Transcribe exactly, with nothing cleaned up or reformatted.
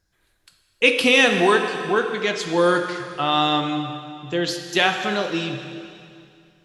It can work. Work begets work. Um, there's definitely